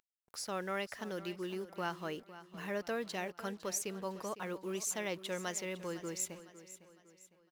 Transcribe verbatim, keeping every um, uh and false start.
স্বৰ্ণৰেখা নদী বুলিও কোৱা হয়, ভাৰতৰ ঝাৰখণ্ড, পশ্চিম বংগ আৰু উৰিষ্যা ৰাজ্যৰ মাজেৰে বৈ গৈছে।